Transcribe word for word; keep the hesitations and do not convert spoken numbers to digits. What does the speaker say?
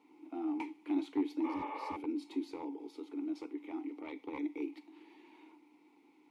um, kind of screws things up. Seven's two syllables, so it's going to mess up your count. You'll probably play an eight.